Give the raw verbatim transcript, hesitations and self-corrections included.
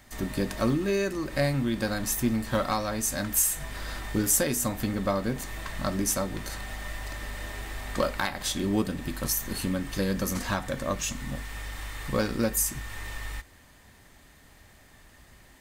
to get a little angry that I'm stealing her allies and will say something about it. At least I would. Well, I actually wouldn't, because the human player doesn't have that option. Well, let's see.